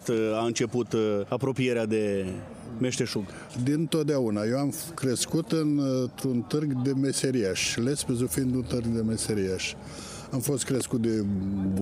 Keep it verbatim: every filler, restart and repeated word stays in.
A început apropierea de meșteșug? Din totdeauna. Eu am crescut într-un târg de meseriași, Lespezul fiind un târg de meseriași. Am fost crescut de